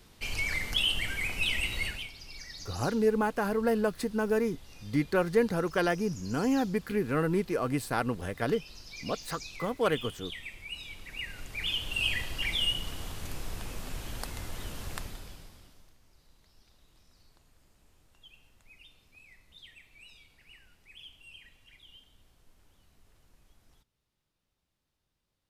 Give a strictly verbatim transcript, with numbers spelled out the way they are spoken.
घर निर्माताहरूलाई लक्षित नगरी डिटर्जेन्टहरूका लागि नयाँ बिक्री रणनीति अघि सार्नु भएकाले म छक्क परेको छु।